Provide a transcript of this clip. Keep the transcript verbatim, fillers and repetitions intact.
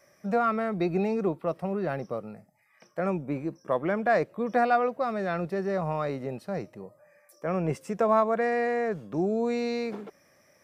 आम बिगिनिंग रू प्रथम रू जानी पारने तेणु प्रॉब्लमटा एक्यूट है बेलू आम जानूचे जे हाँ ये जिनस हो तेणु निश्चित भाव में दुई